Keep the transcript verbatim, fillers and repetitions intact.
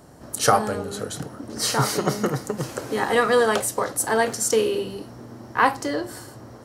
Shopping um, is her sport. Shopping. Yeah, I don't really like sports. I like to stay active.